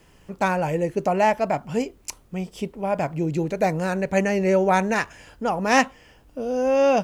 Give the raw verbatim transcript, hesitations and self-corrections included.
น้ำตาไหลเลยคือตอนแรกก็แบบเฮ้ยไม่คิดว่าแบบอยู่ๆจะแต่งงานในภายในเร็ววันน่ะนึกออกไหมเออ